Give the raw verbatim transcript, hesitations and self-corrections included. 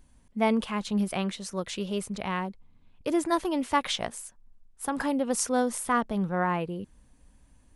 Then, catching his anxious look, she hastened to add, "It is nothing infectious. Some kind of a slow, sapping variety."